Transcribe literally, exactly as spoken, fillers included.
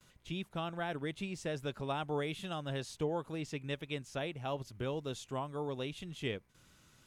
Chief Conrad Ritchie says the collaboration on the historically significant site helps build a stronger relationship.